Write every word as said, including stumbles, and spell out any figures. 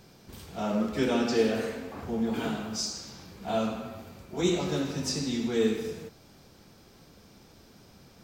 Um, good idea. Warm your hands. Um, we are going to continue with